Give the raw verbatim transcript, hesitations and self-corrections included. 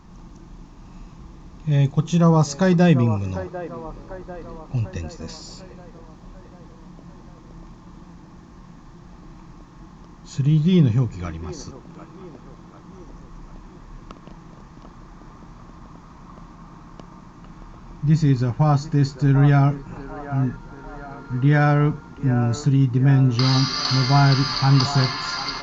えー、こちらはスカイダイビングのコンテンツです。 スリーディー の表記があります。This is the fastest real, real um, three-dimensional mobile handset